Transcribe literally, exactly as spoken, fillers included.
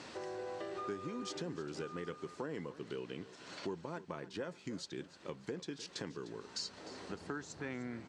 The huge timbers that made up the frame of the building were bought by Jeff Husted of Vintage Timber Works. The first thing